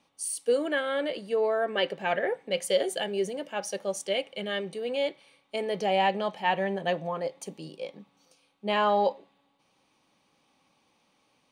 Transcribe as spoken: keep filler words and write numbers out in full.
Spoon on your mica powder mixes. I'm using a popsicle stick, and I'm doing it in the diagonal pattern that I want it to be in. Now,